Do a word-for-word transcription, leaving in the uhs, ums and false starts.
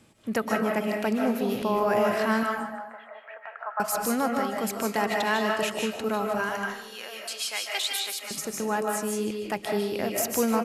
Dokładnie tak jak Pani mówi, bo handel wspólnota i gospodarcza, ale też kulturowa. I dzisiaj też jesteśmy w sytuacji takiej wspólnoty